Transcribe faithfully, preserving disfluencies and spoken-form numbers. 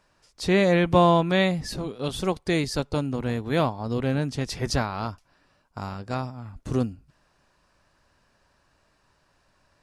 제 앨범에 수, 수록되어 있었던 노래고요. 아, 노래는 제 제자가 부른